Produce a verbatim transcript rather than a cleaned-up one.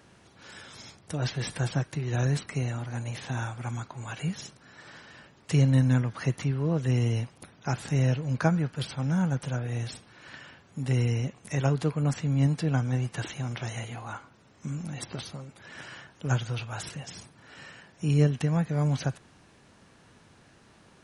Todas estas actividades que organiza Brahma Kumaris tienen el objetivo de hacer un cambio personal a través de el autoconocimiento y la meditación Raya Yoga. Estas son las dos bases. Y el tema que vamos a